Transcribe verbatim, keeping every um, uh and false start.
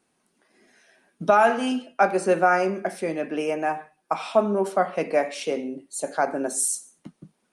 Bailí agus a bhaim ar fiú na bliana a shonrófar chuige sin sa Chadanas.